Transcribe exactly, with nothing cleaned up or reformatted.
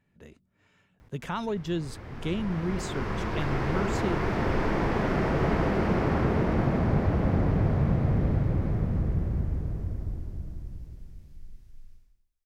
The college's game research and immersive